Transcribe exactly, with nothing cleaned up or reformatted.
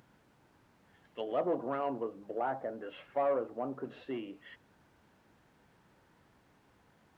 The level ground was blackened as far as one could see.